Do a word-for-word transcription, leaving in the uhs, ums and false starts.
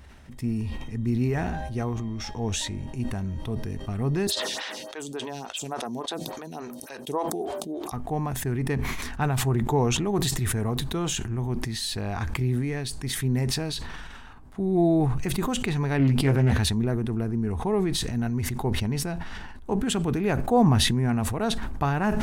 τη εμπειρία για όλους όσοι ήταν τότε παρόντες, παίζοντας μια σονάτα Μότσαρτ με έναν τρόπο που ακόμα θεωρείται αναφορικός λόγω της τρυφερότητος, λόγω της ακρίβειας, της φινέτσας, που ευτυχώς και σε μεγάλη ηλικία δεν έχασε. Μιλάω για τον Βλαντίμιρο Χόροβιτς, έναν μυθικό πιανίστα, ο οποίος αποτελεί ακόμα σημείο αναφοράς παρά